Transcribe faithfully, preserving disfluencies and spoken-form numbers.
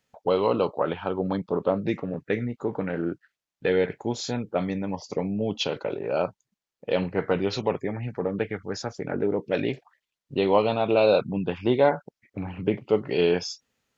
juego, lo cual es algo muy importante y como técnico con el Leverkusen también demostró mucha calidad. Eh, aunque perdió su partido más importante que fue esa final de Europa League, llegó a ganar la Bundesliga como invicto que es